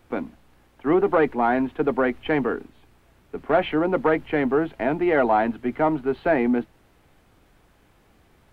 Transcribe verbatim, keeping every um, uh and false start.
open through the brake lines to the brake chambers. The pressure in the brake chambers and the air lines becomes the same as